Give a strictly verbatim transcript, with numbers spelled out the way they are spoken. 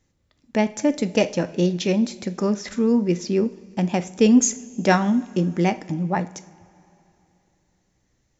Better to get your agent to go through with you and have things down in black and white.